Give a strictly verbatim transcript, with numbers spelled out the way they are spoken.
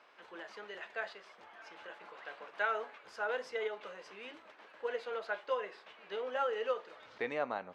circulación de las calles, si el tráfico está cortado, saber si hay autos de civil, cuáles son los actores de un lado y del otro. Tenía a mano